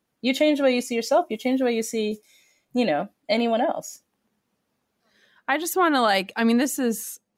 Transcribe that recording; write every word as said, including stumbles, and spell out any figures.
You change the way you see yourself. You change the way you see, you know, anyone else. I just want to like, I mean, this is